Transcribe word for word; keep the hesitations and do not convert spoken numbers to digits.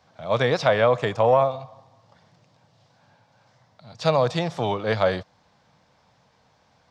我哋一齊有個祈禱啊！親愛天父，你係